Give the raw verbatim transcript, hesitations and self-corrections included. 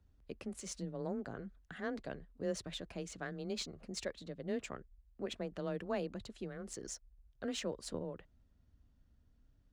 It consisted of a long gun, a handgun, with a special case of ammunition constructed of inertron, which made the load weigh but a few ounces, and a short sword.